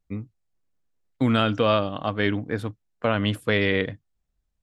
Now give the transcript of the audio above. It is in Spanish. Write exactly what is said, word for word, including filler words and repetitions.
un alto a, a Beirut. Eso para mí fue